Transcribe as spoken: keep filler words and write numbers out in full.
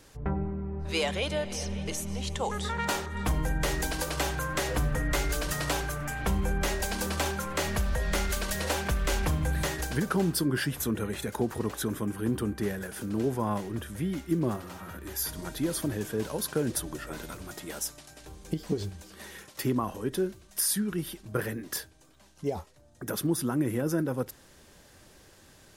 Wer redet, ist nicht tot. Willkommen zum Geschichtsunterricht der Co-Produktion von Vrindt und D L F Nova. Und wie immer ist Matthias von Hellfeld aus Köln zugeschaltet. Hallo Matthias. Ich grüße dich. Thema heute, Zürich brennt. Ja. Das muss lange her sein, da war